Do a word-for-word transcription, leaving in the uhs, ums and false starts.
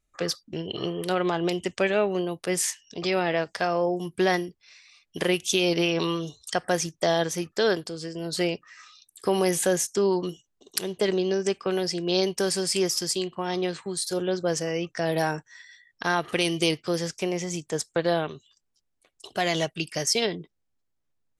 pues mm, normalmente para uno pues llevar a cabo un plan requiere mm, capacitarse y todo, entonces no sé cómo estás tú en términos de conocimientos o si estos cinco años justo los vas a dedicar a, a aprender cosas que necesitas para, para la aplicación.